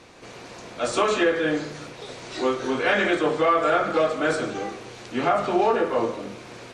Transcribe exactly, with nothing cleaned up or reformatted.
associating with, with enemies of God and God's messenger, you have to worry about them.